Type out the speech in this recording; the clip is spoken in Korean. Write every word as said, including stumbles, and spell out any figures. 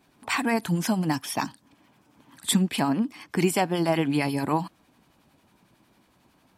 팔 회 동서문학상, 중편 그리자벨라를 위하여로